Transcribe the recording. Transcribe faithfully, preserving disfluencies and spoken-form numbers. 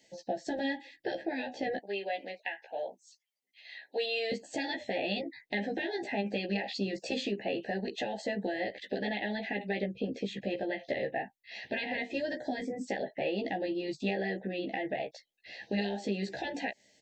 for summer, but for autumn we went with apples. We used cellophane, and for Valentine's Day we actually used tissue paper, which also worked, but then I only had red and pink tissue paper left over. But I had a few other colours in cellophane, and we used yellow, green and red. We also used contact